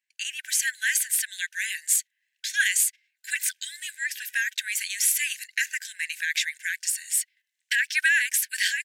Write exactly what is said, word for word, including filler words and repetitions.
eighty percent less than similar brands. Plus, Quince only works with factories that use safe and ethical manufacturing practices. Pack your bags with high